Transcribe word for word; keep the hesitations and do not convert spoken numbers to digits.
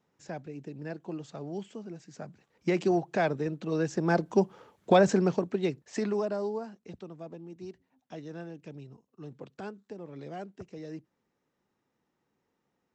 ISAPRES y terminar con los abusos de las ISAPRES. Y hay que buscar dentro de ese marco cuál es el mejor proyecto. Sin lugar a dudas, esto nos va a permitir allanar el camino. Lo importante, lo relevante es que haya